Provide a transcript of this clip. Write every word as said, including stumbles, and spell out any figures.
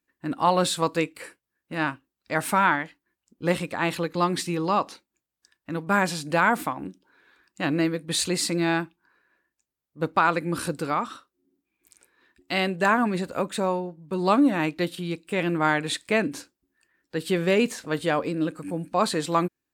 En alles wat ik ja, ervaar, leg ik eigenlijk langs die lat. En op basis daarvan ja, neem ik beslissingen, bepaal ik mijn gedrag. En daarom is het ook zo belangrijk dat je je kernwaardes kent. Dat je weet wat jouw innerlijke kompas is. Lang